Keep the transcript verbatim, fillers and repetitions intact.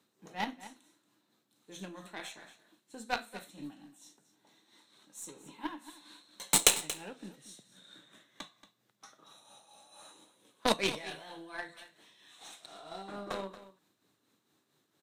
vent. There's no more pressure. So it's about fifteen minutes. Let's see what we have. I gotta open this. Oh yeah, that'll work. Oh.